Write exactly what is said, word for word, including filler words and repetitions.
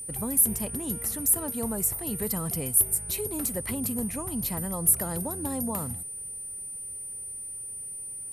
advice and techniques from some of your most favourite artists. Tune into the Painting and Drawing channel on Sky one ninety-one.